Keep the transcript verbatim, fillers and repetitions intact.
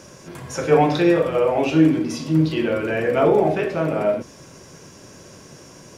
Ça fait rentrer euh, en jeu une discipline qui est la, la M A O en fait, là, la